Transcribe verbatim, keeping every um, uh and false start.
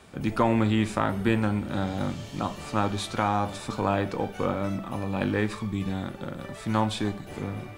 Die komen hier vaak binnen uh, nou, vanuit de straat, begeleid op uh, allerlei leefgebieden, uh, financiën uh,